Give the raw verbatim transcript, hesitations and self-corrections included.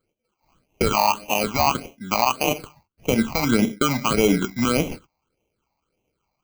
Era allà davant que feien un parell més